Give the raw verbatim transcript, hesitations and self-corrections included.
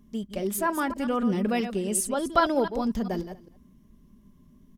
ಈ ಕೆಲ್ಸ ಮಾಡ್ತಿರೋರ್ ನಡವಳಿಕೆ ಸ್ವಲ್ಪನೂ ಒಪ್ಪೋಂಥದ್ದಲ್ಲ.